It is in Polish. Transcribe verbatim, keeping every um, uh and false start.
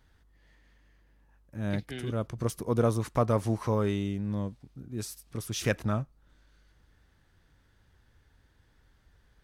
e, mhm. która po prostu od razu wpada w ucho i no, jest po prostu świetna.